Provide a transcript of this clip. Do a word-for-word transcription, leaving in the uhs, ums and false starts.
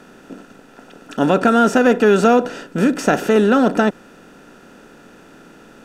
On va commencer avec eux autres, vu que ça fait longtemps